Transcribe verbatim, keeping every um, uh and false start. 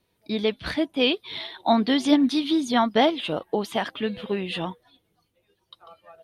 Il est prêté en deuxième division belge au Cercle Bruges.